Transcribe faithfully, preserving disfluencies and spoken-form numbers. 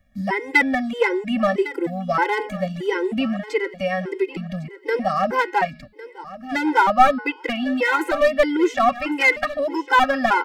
London ನಲ್ಲಿ ಅಂಗಡಿ ಮಾಲೀಕರು ವಾರಾಂತ್ಯದಲ್ಲಿ ಅಂಗಡಿ ಮುಚ್ಚಿರತ್ತೆ ಅಂದ್ಬಿಟ್ಟಿದ್ದು ನಂಗೆ ಆಘಾತ ಆಯ್ತು. ನಂಗೆ ಅವಾಗ್ ಬಿಟ್ರೆ ಇನ್ಯಾವ ಸಮಯದಲ್ಲೂ ಶಾಪಿಂಗ್ ಅಂತ ಹೋಗಕ್ಕಾಗಲ್ಲ.